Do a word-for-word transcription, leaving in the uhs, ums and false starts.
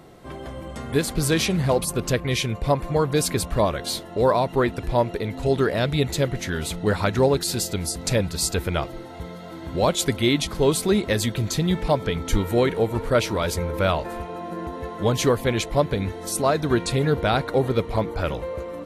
This position helps the technician pump more viscous products or operate the pump in colder ambient temperatures where hydraulic systems tend to stiffen up. Watch the gauge closely as you continue pumping to avoid overpressurizing the valve. Once you are finished pumping, slide the retainer back over the pump pedal.